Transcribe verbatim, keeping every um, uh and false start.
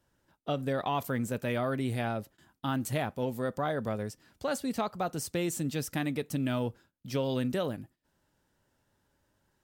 of their offerings that they already have on tap over at Breyer Brothers. Plus, we talk about the space and just kind of get to know Joel and Dylan.